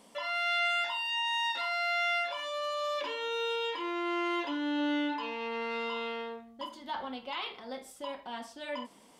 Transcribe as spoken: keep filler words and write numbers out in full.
Let's do that one again, and let's uh, slur